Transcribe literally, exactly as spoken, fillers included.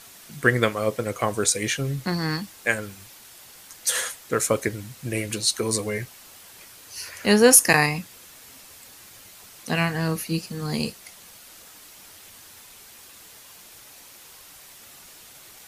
bring them up in a conversation, mm-hmm. and their fucking name just goes away. It was this guy. I don't know if you can, like...